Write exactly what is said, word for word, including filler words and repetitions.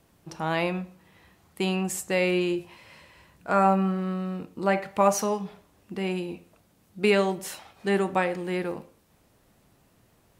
Time, things they um, like a puzzle, they build little by little.